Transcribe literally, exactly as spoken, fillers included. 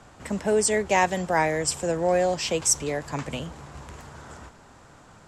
Composer Gavin Bryars for the Royal Shakespeare Company.